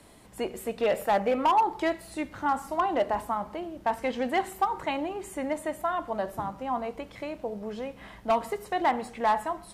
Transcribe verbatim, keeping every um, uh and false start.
C'est que ça démontre que tu prends soin de ta santé. Parce que je veux dire, s'entraîner, c'est nécessaire pour notre santé. On a été créé pour bouger. Donc, si tu fais de la musculation, tu